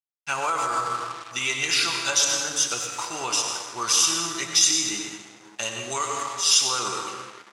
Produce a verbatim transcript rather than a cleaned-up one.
However, the initial estimates of cost were soon exceeded and work slowed.